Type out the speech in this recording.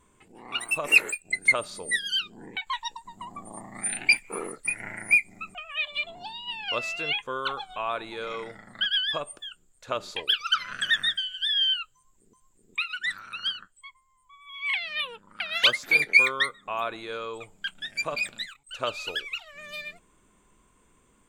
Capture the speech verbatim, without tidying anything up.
Pup tussle. Bustin' Fur Audio. Pup tussle. Bustin' Fur Audio. Pup tussle.